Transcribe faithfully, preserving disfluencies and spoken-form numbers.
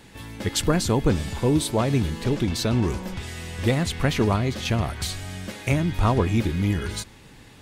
express open and closed sliding and tilting sunroof, gas pressurized shocks, and power heated mirrors.